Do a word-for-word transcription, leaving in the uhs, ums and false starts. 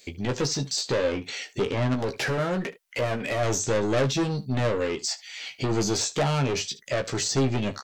magnificent stag, the animal turned, and as the legend narrates, he was astonished at perceiving a